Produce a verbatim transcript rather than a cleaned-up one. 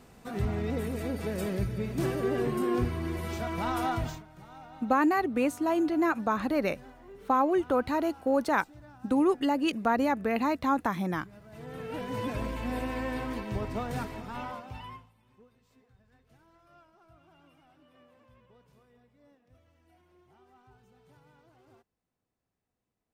ᱵᱟᱱᱟᱨ ᱵᱮᱥᱞᱟᱭᱤᱱ ᱨᱮᱱᱟᱜ ᱵᱟᱦᱨᱮ ᱨᱮ ᱯᱷᱟᱩᱞ ᱴᱚᱴᱷᱟᱨᱮ ᱠᱳᱪᱟᱜ ᱫᱩᱲᱩᱵ ᱞᱟᱹᱜᱤᱫ ᱵᱟᱨᱭᱟ ᱵᱮᱲᱦᱟᱭ ᱴᱷᱟᱣ ᱛᱟᱦᱮᱱᱟ᱾